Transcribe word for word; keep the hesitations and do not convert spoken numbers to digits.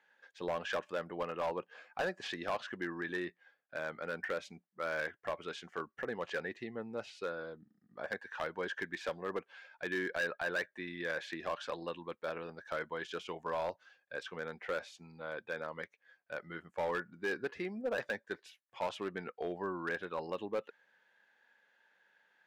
it's a long shot for them to win it all. But I think the Seahawks could be really um, an interesting uh, proposition for pretty much any team in this. Um, I think the Cowboys could be similar, but I do I, I like the uh, Seahawks a little bit better than the Cowboys just overall. Uh, it's going to be an interesting uh, dynamic uh, moving forward. The the team that I think that's possibly been overrated a little bit